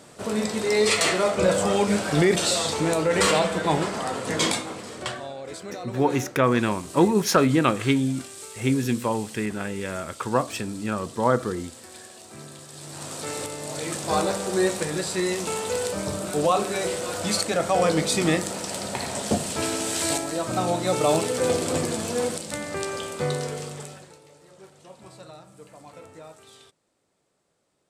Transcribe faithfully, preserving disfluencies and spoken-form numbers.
पनीर के लिए अदरक लहसुन मिर्च मैं ऑलरेडी डाल चुका हूँ और इसमें डालूंगा. What is going on? Also, you know, he he was involved in a, uh, a corruption, you know, a bribery. पालक में पहले से उबाल के पीस के रखा हुआ है मिक्सी में. तो ये अपना हो गया ब्राउन. चॉप मसाला जो टमाटर प्याज